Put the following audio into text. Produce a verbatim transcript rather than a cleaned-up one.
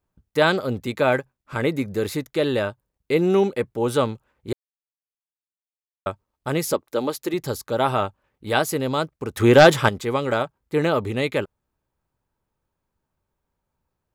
त्यान अंतिकाड हांणी दिग्दर्शीत केल्ल्या एन्नुम एप्पोझम आनी सप्तमस्त्री थस्कराहा ह्या सिनेमांत पृथ्वीराज हांचे वांगडा तिणें अभिनय केला.